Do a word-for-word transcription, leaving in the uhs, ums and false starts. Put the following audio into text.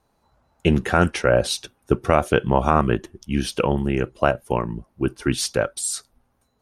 In contrast, the Prophet Muhammad used only a platform with three steps.